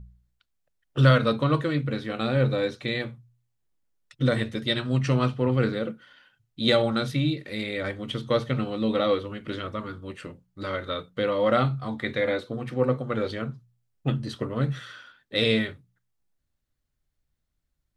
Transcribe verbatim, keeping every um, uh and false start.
La verdad, con lo que me impresiona de verdad es que la gente tiene mucho más por ofrecer y aún así eh, hay muchas cosas que no hemos logrado. Eso me impresiona también mucho, la verdad. Pero ahora, aunque te agradezco mucho por la conversación, discúlpame, eh,